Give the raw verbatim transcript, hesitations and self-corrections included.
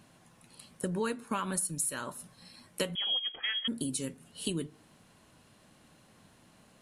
The boy promised himself that from Egypt he would